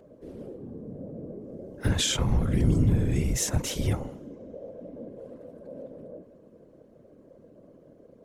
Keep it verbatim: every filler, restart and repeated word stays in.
Un champ lumineux et scintillant.